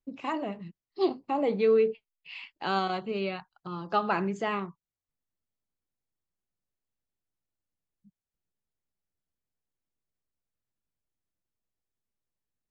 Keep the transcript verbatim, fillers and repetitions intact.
khá là khá là vui. Ờ, thì ờ, còn bạn thì sao?